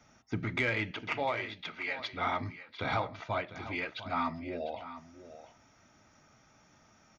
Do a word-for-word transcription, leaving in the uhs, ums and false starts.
The brigade deployed to Vietnam to help fight the Vietnam War.